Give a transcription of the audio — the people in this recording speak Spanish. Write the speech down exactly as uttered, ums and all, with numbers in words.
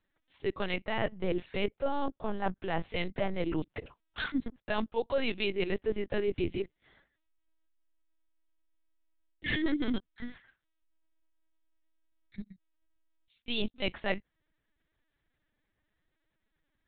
se conecta del feto con la placenta en el útero. Está un poco difícil, esto sí está difícil. Sí, exacto.